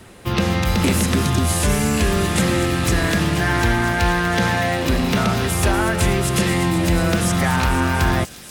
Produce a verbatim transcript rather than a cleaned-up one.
It's good to see you tonight when all the stars drift in your sky.